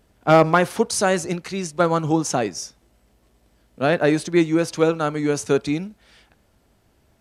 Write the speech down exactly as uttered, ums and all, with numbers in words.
uh, my foot size increased by one whole size. Right? I used to be a U S twelve, now I'm a U S thirteen.